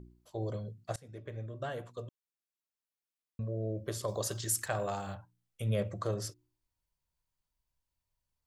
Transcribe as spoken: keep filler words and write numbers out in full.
Foram, assim, dependendo da época, o pessoal gosta de escalar em épocas